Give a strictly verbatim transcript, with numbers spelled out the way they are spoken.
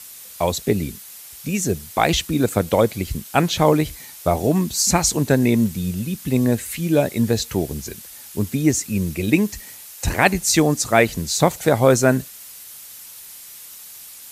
aus Berlin. Diese Beispiele verdeutlichen anschaulich, warum SaaS-Unternehmen die Lieblinge vieler Investoren sind und wie es ihnen gelingt, traditionsreichen Softwarehäusern